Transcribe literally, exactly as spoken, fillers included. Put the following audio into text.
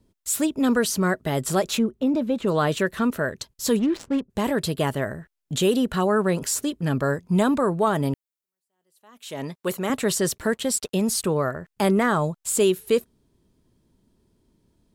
Sleep Number Smart Beds let you individualize your comfort so you sleep better together. J D Power ranks Sleep Number number one in satisfaction with mattresses purchased in-store. And now, save fifty